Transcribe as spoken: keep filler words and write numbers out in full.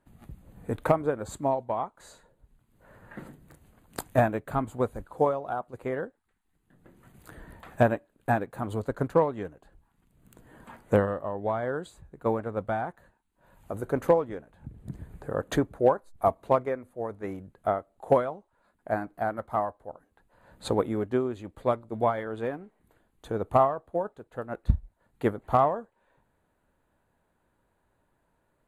It comes in a small box, and it comes with a coil applicator, and it, and it comes with a control unit. There are wires that go into the back of the control unit. There are two ports, a plug-in for the uh, coil and, and a power port. So what you would do is you plug the wires in to the power port to turn it, give it power.